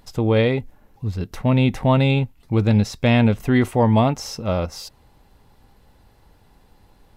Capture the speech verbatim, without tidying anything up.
passed away, was it twenty twenty, within a span of three or four months. Uh,